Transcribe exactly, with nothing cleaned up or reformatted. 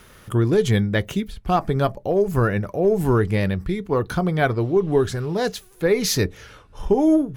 religion that keeps popping up over and over again, and people are coming out of the woodworks. And let's face it, who